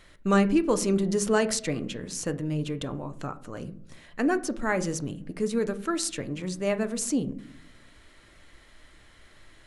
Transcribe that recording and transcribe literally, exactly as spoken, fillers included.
"My people seem to dislike strangers," said the major domo thoughtfully, "and that surprises me, because you are the first strangers they have ever seen."